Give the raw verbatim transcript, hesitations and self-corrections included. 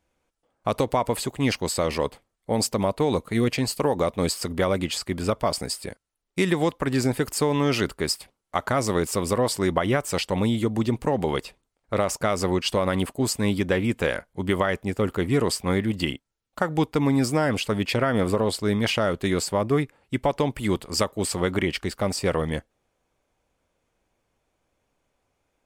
А то папа всю книжку сожжет. Он стоматолог и очень строго относится к биологической безопасности. Или вот про дезинфекционную жидкость. Оказывается, взрослые боятся, что мы ее будем пробовать. Рассказывают, что она невкусная и ядовитая, убивает не только вирус, но и людей. Как будто мы не знаем, что вечерами взрослые мешают ее с водой и потом пьют, закусывая гречкой с консервами.